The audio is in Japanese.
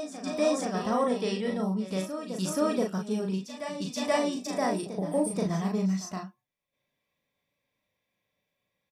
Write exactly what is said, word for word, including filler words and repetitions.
自転車が倒れているのを見て急いで駆け寄り、一台一台起こって並べました。